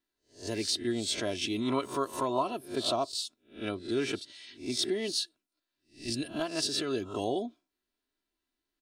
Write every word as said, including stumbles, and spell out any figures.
that experience strategy. And you know what, for, for a lot of fixed ops, you know, dealerships, the experience is not necessarily a goal.